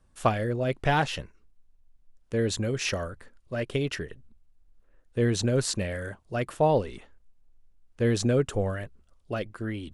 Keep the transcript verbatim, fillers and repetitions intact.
fire like passion. There is no shark like hatred. There is no snare like folly. There is no torrent like greed.